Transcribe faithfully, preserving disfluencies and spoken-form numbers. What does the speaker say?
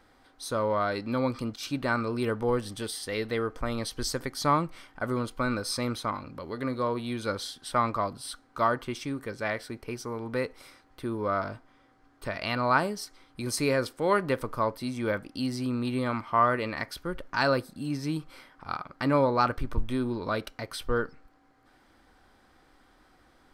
So uh, no one can cheat down the leaderboards and just say they were playing a specific song. Everyone's playing the same song. But we're going to go use a song called Scar Tissue because that actually takes a little bit to uh, to analyze. You can see it has four difficulties. You have easy, medium, hard, and expert. I like easy. Uh, I know a lot of people do like expert.